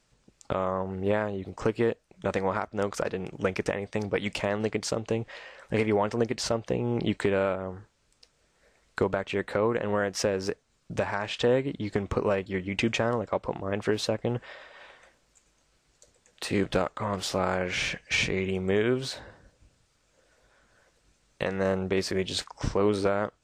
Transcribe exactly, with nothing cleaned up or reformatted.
Um, yeah, you can click it. Nothing will happen though because I didn't link it to anything, but you can link it to something. Like if you want to link it to something, you could uh, go back to your code, and where it says the hashtag, you can put like your YouTube channel. Like I'll put mine for a second. tube.com slash shady moves. And then basically just close that.